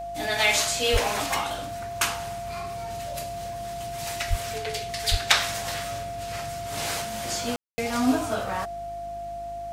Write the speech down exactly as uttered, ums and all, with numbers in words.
And then there's two on the bottom. Two on the foot wrap.